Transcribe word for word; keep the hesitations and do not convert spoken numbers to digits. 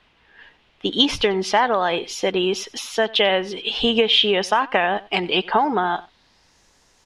The eastern satellite cities such as Higashiosaka and Ikoma